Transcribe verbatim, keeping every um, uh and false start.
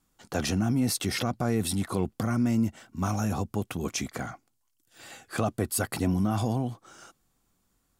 Takže na mieste šlapaje vznikol prameň malého potôčika. Chlapec sa k nemu nahol